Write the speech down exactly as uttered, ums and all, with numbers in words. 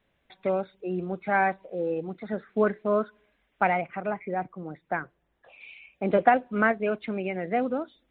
gastos y muchas, eh, muchos esfuerzos para dejar la ciudad como está. En total, más de ocho millones de euros